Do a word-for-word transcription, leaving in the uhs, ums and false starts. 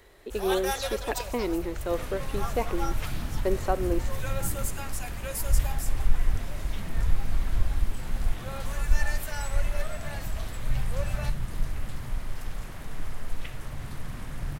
Ignorance, she sat fanning herself for a few seconds, then suddenly...